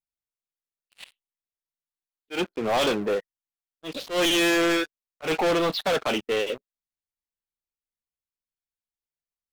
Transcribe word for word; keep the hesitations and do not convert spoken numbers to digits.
するっていうのはあるんで、なんかそういうアルコールの力借りて、